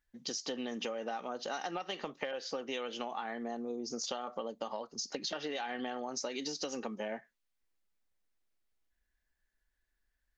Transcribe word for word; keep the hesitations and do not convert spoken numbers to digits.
just didn't enjoy that much. And nothing compares to like the original Iron Man movies and stuff, or like the Hulk, like especially the Iron Man ones. Like it just doesn't compare.